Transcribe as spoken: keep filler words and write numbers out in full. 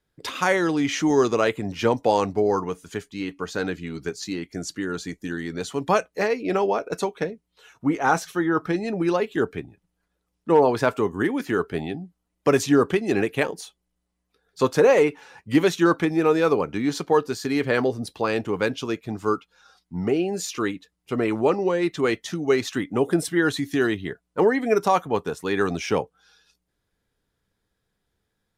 entirely sure that I can jump on board with the fifty-eight percent of you that see a conspiracy theory in this one. But hey, you know what? It's okay. We ask for your opinion. We like your opinion. You don't always have to agree with your opinion, but it's your opinion and it counts. So today, give us your opinion on the other one. Do you support the City of Hamilton's plan to eventually convert Main Street from a one-way to a two-way street? No conspiracy theory here. And we're even going to talk about this later in the show.